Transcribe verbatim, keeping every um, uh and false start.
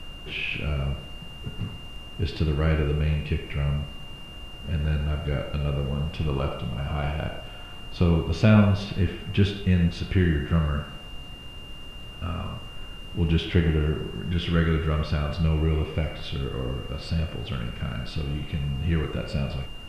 which uh, is to the right of the main kick drum, and then I've got another one to the left of my hi-hat. So the sounds, if just in Superior Drummer, uh, will just trigger the, just regular drum sounds, no real effects or, or uh, samples or any kind, so you can hear what that sounds like.